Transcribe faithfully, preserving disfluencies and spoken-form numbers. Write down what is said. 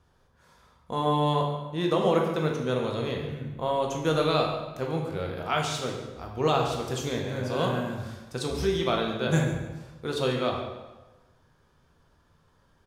어 이 너무 어렵기 때문에 준비하는 과정이 음. 어 준비하다가 대부분 그래요. 아 씨발 아 몰라 씨발 대충 해. 그래서 네. 대충 풀이기 마련인데 네. 그래서 저희가